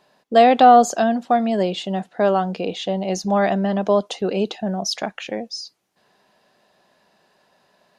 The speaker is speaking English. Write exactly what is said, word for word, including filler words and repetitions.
Lerdahl's own formulation of prolongation is more amenable to atonal structures.